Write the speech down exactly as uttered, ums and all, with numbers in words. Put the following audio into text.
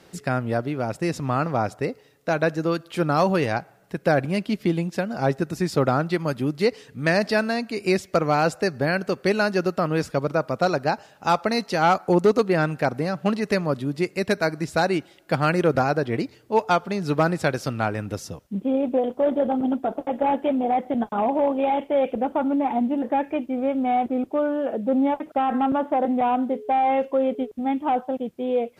ਇਸ ਕਾਮਯਾਬੀ ਵਾਸਤੇ, ਇਸ ਮਾਣ ਵਾਸਤੇ ਤੁਹਾਡਾ ਜਦੋਂ ਚੁਣਾਵ ਹੋਇਆ ਤੇ ਤੁਹਾਡੀਆਂ ਕੀ ਫੀਲਿੰਗਸ ਹਨ? ਅੱਜ ਤੇ ਤੁਸੀਂ ਸੁਡਾਨ ਜੇ ਮੌਜੂਦ ਜੇ। ਮੈਂ ਚਾਹੁੰਦਾ ਕਿ ਇਸ ਪ੍ਰਵਾਸ ਤੇ ਬਹਿਣ ਤੋਂ ਪਹਿਲਾਂ ਜਦੋਂ ਤੁਹਾਨੂੰ ਇਸ ਖਬਰ ਦਾ ਪਤਾ ਲੱਗਾ, ਆਪਣੇ ਚਾਅ ਉਦੋਂ ਤੋਂ ਬਿਆਨ ਕਰਦੇ ਹਾਂ। ਹੁਣ ਜਿੱਥੇ ਮੌਜੂਦ ਜੇ, ਇੱਥੇ ਤੱਕ ਦੀ ਸਾਰੀ ਕਹਾਣੀ ਰੋਦਾਦ ਆ ਜਿਹੜੀ, ਉਹ ਆਪਣੀ ਜ਼ੁਬਾਨੀ ਸਾਡੇ ਸੁਣਨ ਵਾਲਿਆਂ ਨੂੰ ਦੱਸੋ। ਜੀ ਬਿਲਕੁਲ, ਜਦੋਂ ਮੈਨੂੰ ਪਤਾ ਲੱਗਾ ਕਿ ਮੇਰਾ ਚੁਣਾਵ ਹੋ ਗਿਆ ਤੇ ਇੱਕ ਦਫਾ ਮੈਨੂੰ ਇੰਝ ਲੱਗਾ ਕਿ ਜਿਵੇਂ ਮੈਂ ਬਿਲਕੁਲ ਦੁਨੀਆ ਵਿੱਚ ਕਾਰਨਾਮਾ ਸਰ ਅੰਜਾਮ ਦਿੱਤਾ ਹੈ, ਕੋਈ ਅਚੀਵਮੈਂਟ ਹਾਸਲ ਕੀਤੀ ਹੈ।